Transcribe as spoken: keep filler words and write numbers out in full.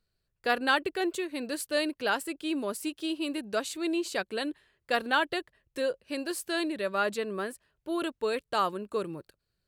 کرناٹکن چھُ ہندوستٲنی کلاسیکی موسیقی ہٕنٛدِ دۄشوٕنی شکلن کرناٹک تہٕ ہندوستٲنی رٮ۪واجن منٛز پوٗرٕ پٲٹھۍ تعاوُن کوٚرمُت۔